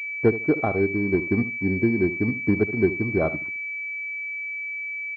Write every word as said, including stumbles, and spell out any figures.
തെക്ക് അറേബ്യയിലേക്കും ഇന്ത്യയിലേക്കും ടിബറ്റിലേക്കും വ്യാപിച്ചു.